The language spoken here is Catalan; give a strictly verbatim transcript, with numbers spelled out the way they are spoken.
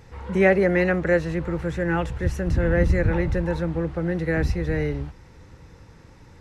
Diàriament, empreses i professionals presten serveis i realitzen desenvolupaments gràcies a ell.